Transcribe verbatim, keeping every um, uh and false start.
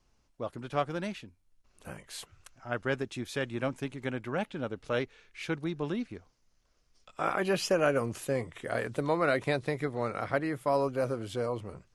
welcome to Talk of the Nation. Thanks. I've read that you've said you don't think you're going to direct another play. Should we believe you? I just said I don't think. I, at the moment, I can't think of one. How do you follow Death of a Salesman?